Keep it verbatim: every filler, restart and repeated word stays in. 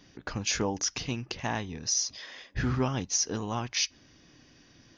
controls King Caius, who rides a large